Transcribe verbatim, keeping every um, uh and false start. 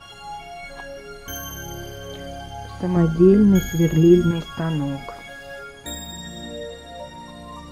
Самодельный сверлильный станок.